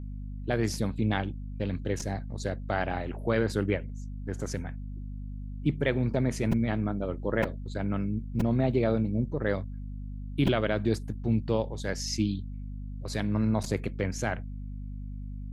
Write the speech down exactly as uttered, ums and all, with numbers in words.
la decisión final de la empresa, o sea, para el jueves o el viernes de esta semana. Y pregúntame si me han mandado el correo. O sea, no, no me ha llegado ningún correo. Y la verdad, yo a este punto, o sea, sí, o sea, no, no sé qué pensar.